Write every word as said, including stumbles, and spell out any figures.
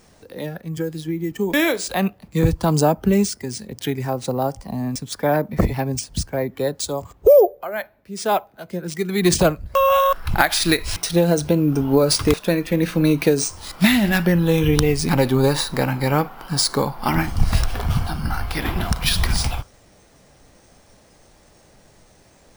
yeah, enjoy this video too. Yes, and give it a thumbs up please, because it really helps a lot, and subscribe if you haven't subscribed yet. So woo! Alright, peace out. Okay, let's get the video started. Actually, today has been the worst day of twenty twenty for me, because man, I've been really lazy. Gotta do this, gotta get up, let's go. Alright, I'm not getting up just because